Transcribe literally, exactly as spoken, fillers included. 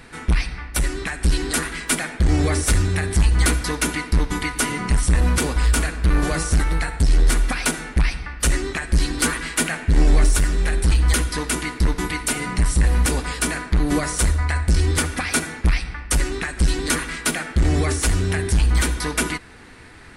Vai, sentadinha, da tua sentadinha, tupi, tupi, descendo, da tua sentadinha. Vai, vai, sentadinha, da tua sentadinha, tupi, tupi, descendo, da tua sentadinha. Vai, vai, sentadinha, da tua sentadinha, tupi.